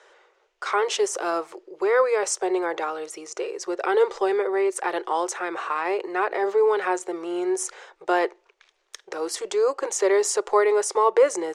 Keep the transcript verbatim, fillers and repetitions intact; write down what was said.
conscious of where we are spending our dollars these days. With unemployment rates at an all-time high, not everyone has the means, but those who do, consider supporting a small business.